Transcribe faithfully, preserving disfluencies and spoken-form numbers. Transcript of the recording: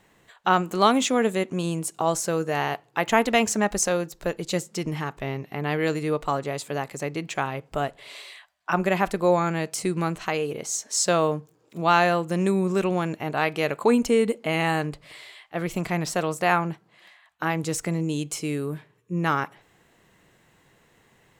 Um, the long and short of it means also that I tried to bank some episodes, but it just didn't happen. And I really do apologize for that because I did try, but I'm going to have to go on a two-month hiatus. So while the new little one and I get acquainted and everything kind of settles down, I'm just going to need to not